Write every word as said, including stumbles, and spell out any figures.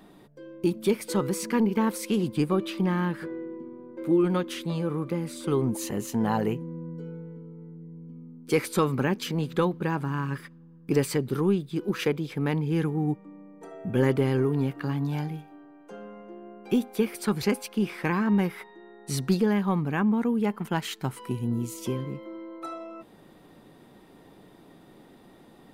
I těch, co ve skandinávských divočinách půlnoční rudé slunce znali. Těch, co v mračných doupravách, kde se druidi u šedých menhirů bledé luně klaněli. I těch, co v řeckých chrámech z bílého mramoru jak vlaštovky hnízdily.